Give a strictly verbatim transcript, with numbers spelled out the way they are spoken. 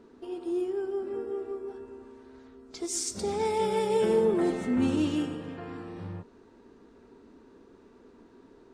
Need you to stay with me.